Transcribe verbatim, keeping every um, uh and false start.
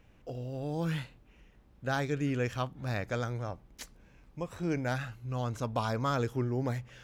โอ้ยได้ก็ดีเลยครับแหมกำลังแบบเมื่อคืนนะนอนสบายมากเลยคุณรู้ไหม